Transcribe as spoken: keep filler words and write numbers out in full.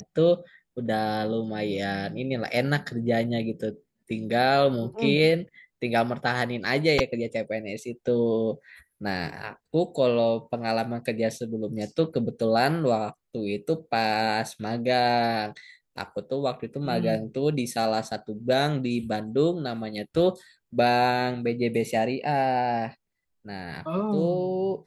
itu udah lumayan inilah enak kerjanya gitu. Tinggal Mm-mm. mungkin tinggal mertahanin aja ya kerja C P N S itu. Nah, aku kalau pengalaman kerja sebelumnya tuh kebetulan waktu itu pas magang. Aku tuh waktu itu magang Hmm. tuh di salah satu bank di Bandung namanya tuh Bank B J B Syariah. Nah, aku tuh Oh.